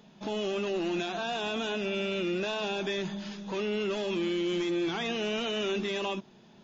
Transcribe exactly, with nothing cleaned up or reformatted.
يقولون آمنا به كل من عند ربنا